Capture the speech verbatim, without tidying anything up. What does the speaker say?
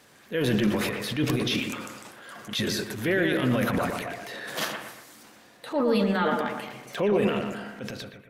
There's a duplicate. It's a duplicate sheep, which is very unlike a black cat. Totally not a black cat. Totally not, but that's okay.